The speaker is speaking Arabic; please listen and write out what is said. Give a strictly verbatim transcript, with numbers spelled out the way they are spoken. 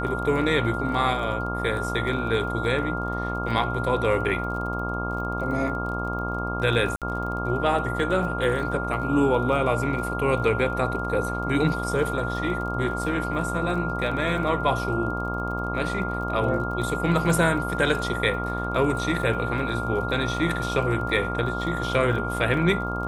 الإلكترونية بيكون معاها سجل تجاري ومعاك بطاقة ضريبية. تمام، ده لازم. وبعد كده انت بتعمل له والله العظيم الفاتوره الضريبيه بتاعته بكذا، بيقوم صارف لك شيك بيتصرف مثلا كمان اربع شهور، ماشي، او يصرفهم لك مثلا في ثلاث شيكات. اول شيك هيبقى كمان اسبوع، تاني شيك الشهر الجاي، تالت شيك الشهر اللي فاهمني.